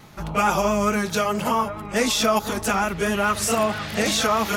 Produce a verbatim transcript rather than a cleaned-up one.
بهار جان ها ای شاخ تر به رقصا ای شاخ